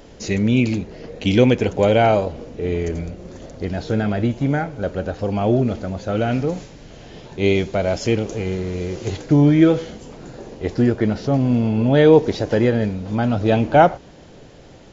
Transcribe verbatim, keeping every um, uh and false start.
quince mil kilómetros cuadrados eh, en la zona marítima, la plataforma uno estamos hablando, eh, para hacer eh, estudios, estudios que no son nuevos, que ya estarían en manos de ANCAP.